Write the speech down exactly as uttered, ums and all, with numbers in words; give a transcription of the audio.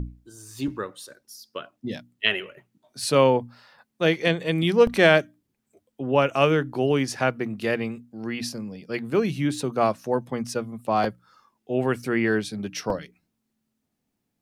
zero sense. But yeah, anyway. So, like, and, and you look at what other goalies have been getting recently. Like, Ville Husso got four point seven five over three years in Detroit.